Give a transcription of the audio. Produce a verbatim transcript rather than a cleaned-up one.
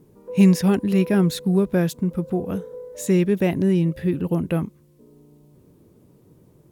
Hendes hånd ligger om skurebørsten på bordet, sæbevandet i en pøl rundt om.